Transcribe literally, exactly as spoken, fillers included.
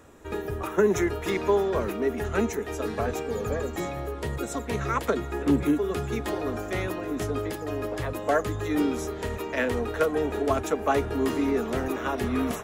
a hundred people or maybe hundreds on bicycle events. This will be hopping. It'll be full of people and families, and people will have barbecues, and will come in to watch a bike movie and learn how to use